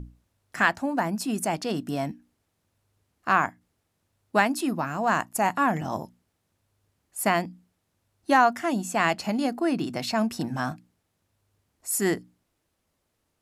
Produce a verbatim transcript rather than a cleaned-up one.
卡通玩具在这边。二，玩具娃娃在二楼。三，要看一下陈列柜里的商品吗？四。